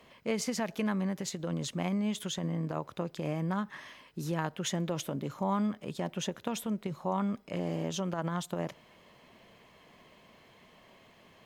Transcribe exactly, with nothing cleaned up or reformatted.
Εσείς αρκεί να μείνετε συντονισμένοι στους ενενήντα οκτώ και ένα για τους εντός των τυχών, για τους εκτός των τυχών ε, ζωντανά στο ΕΡΤ.